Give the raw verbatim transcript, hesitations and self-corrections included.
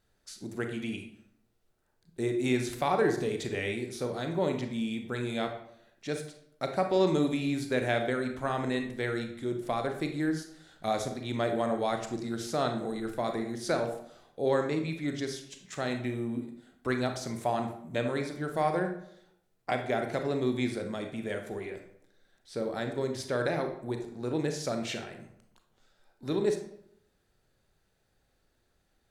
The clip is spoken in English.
with Ricky D. It is Father's Day today, so I'm going to be bringing up just a couple of movies that have very prominent, very good father figures, uh, something you might want to watch with your son or your father yourself, or maybe if you're just trying to bring up some fond memories of your father, I've got a couple of movies that might be there for you. So I'm going to start out with Little Miss Sunshine. Little Miss